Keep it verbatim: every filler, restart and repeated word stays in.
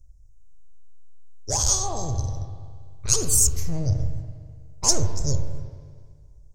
Yay! Ice cream. Thank you.